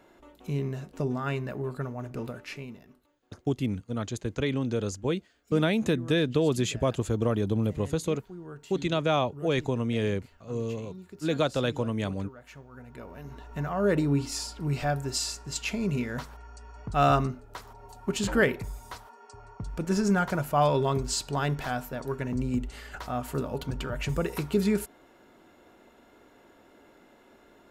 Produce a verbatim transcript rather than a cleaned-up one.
in the line that we're going to want to build our chain in. Putin în aceste trei luni de război. Înainte de douăzeci și patru februarie, domnule profesor, Putin avea o economie uh, legată la economia mondială. And already we we have this this chain here, um, which is great. But this is not going to follow along the spline path that we're going to need uh, for the ultimate direction. But it, it gives you